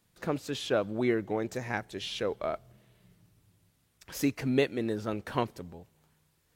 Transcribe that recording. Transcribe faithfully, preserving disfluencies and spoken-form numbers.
comes to shove, we are going to have to show up. See, commitment is uncomfortable.